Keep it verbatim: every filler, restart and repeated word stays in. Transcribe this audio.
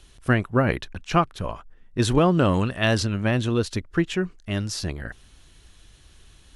Frank Wright, a Choctaw, is well known as an evangelistic preacher and singer.